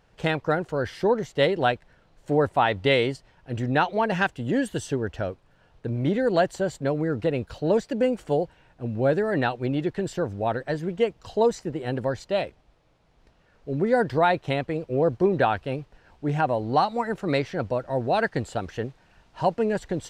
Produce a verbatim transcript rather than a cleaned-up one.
campground for a shorter stay, like four or five days, and do not want to have to use the sewer tote, the meter lets us know we are getting close to being full and whether or not we need to conserve water as we get close to the end of our stay. When we are dry camping or boondocking, we have a lot more information about our water consumption, helping us conserve